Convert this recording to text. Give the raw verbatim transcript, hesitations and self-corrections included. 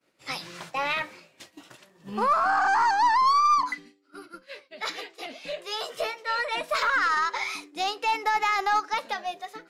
はい、だらん。おー全員天堂でさ、全員天堂であのお菓子食べるとさ、